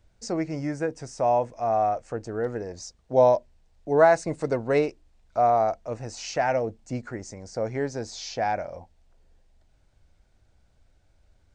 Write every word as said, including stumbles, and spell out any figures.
So we can use it to solve uh, for derivatives. Well, we're asking for the rate uh, of his shadow decreasing. So here's his shadow.